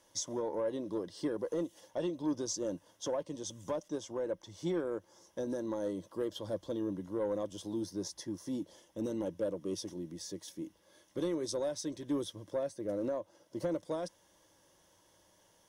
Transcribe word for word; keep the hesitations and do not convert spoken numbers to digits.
will, or I didn't glue it here, but any, I didn't glue this in, so I can just butt this right up to here, and then my grapes will have plenty of room to grow, and I'll just lose this two feet, and then my bed will basically be six feet. But anyways, the last thing to do is put plastic on it. Now, the kind of plastic